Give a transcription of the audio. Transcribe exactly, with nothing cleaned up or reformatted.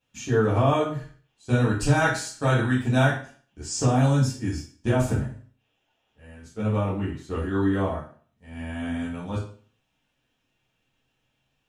shared a hug, sent her a text, tried to reconnect. The silence is deafening. And it's been about a week, so here we are. And unless